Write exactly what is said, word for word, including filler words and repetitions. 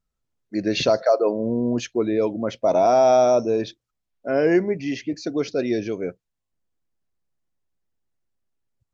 e deixar cada um escolher algumas paradas. Aí me diz, o que que você gostaria de ouvir?